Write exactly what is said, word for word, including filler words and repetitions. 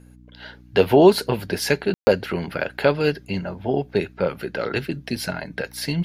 The walls of the second bedroom were covered in wallpaper with a livid design that seems